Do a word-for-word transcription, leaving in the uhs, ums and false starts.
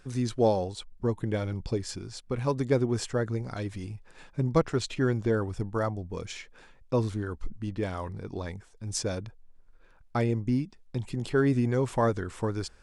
of these walls, broken down in places, but held together with straggling ivy, and buttressed here and there with a bramble bush, Elzevir put me down at length, and said, I am beat, and can carry thee no farther for this